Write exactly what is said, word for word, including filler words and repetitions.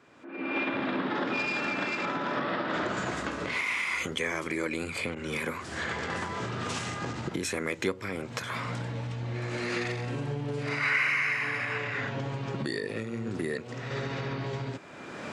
Ya abrió el ingeniero y se metió para adentro. Bien, bien.